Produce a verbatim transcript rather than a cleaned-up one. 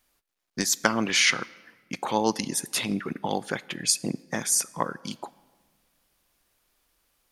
This bound is sharp. Equality is attained when all vectors in S are equal.